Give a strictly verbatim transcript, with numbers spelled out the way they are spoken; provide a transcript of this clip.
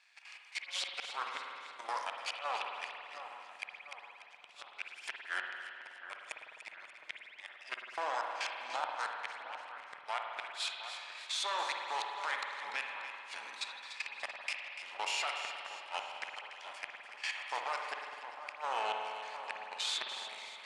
So he will break midnight things and will shut up for what they all see.